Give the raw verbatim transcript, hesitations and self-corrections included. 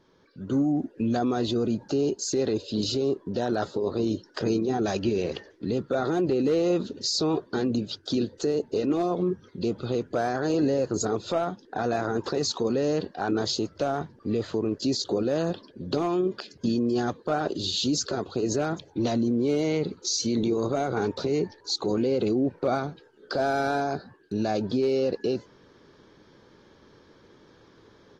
d'où la majorité s'est réfugiée dans la forêt, craignant la guerre. Les parents d'élèves sont en difficulté énorme de préparer leurs enfants à la rentrée scolaire en achetant les fournitures scolaires. Donc, il n'y a pas jusqu'à présent la lumière s'il y aura rentrée scolaire ou pas, car la guerre est